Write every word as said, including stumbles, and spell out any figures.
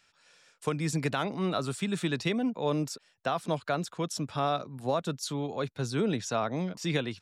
von diesen Gedanken, also viele, viele Themen, und darf noch ganz kurz ein paar Worte zu euch persönlich sagen. Sicherlich